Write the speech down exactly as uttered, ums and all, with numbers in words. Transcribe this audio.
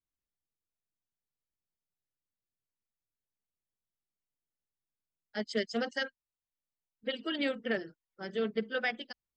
अच्छा अच्छा, मतलब बिल्कुल न्यूट्रल, जो डिप्लोमेटिक